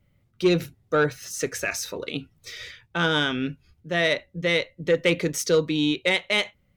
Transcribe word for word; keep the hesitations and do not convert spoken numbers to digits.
give birth successfully, um, that that that they could still be. And,